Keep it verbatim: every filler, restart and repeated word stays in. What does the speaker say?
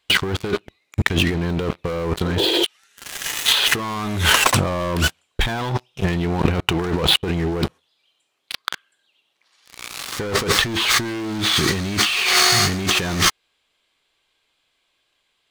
it's worth it because you're going to end up uh, with a nice strong um, panel, and you won't have to worry about splitting your wood. So I put two screws in each in each end.